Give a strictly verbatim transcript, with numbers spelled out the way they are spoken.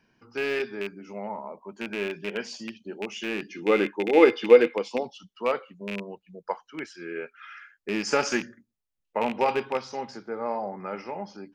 Côté des, des gens, à côté des, des récifs, des rochers, et tu vois les coraux et tu vois les poissons en dessous de toi qui vont, qui vont partout. Et, c'est, et ça, c'est, par exemple, voir des poissons, et cetera, en nageant, c'est